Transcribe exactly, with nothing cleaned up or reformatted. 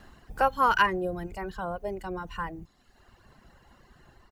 ก็พออ่านอยู่เหมือนกันค่ะว่าเป็นกรรมพันธุ์